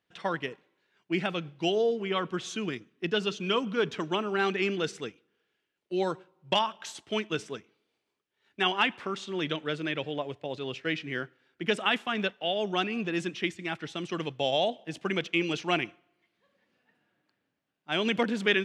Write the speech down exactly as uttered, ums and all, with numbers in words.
target. We have a goal we are pursuing. It does us no good to run around aimlessly or box pointlessly. Now, I personally don't resonate a whole lot with Paul's illustration here because I find that all running that isn't chasing after some sort of a ball is pretty much aimless running. I only participate in